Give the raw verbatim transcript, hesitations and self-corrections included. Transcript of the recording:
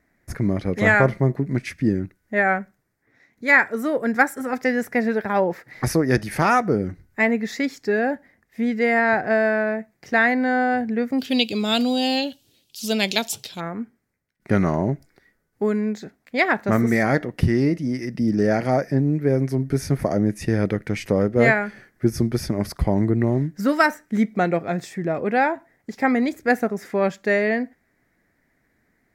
gemacht hat. Da ja. konnte man gut mitspielen. Ja. Ja, so, und was ist auf der Diskette drauf? Achso, ja, die Farbe. Eine Geschichte, wie der äh, kleine Löwenkönig Emanuel zu seiner Glatze kam. Genau. Und ja, das Man ist merkt, okay, die, die LehrerInnen werden so ein bisschen, vor allem jetzt hier Herr Doktor Stolberg, ja. wird so ein bisschen aufs Korn genommen. Sowas liebt man doch als Schüler, oder? Ich kann mir nichts Besseres vorstellen.